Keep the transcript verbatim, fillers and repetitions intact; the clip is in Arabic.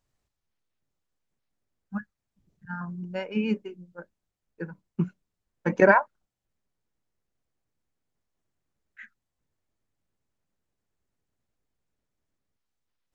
عاملة ايه دلوقتي كده؟ فاكرها؟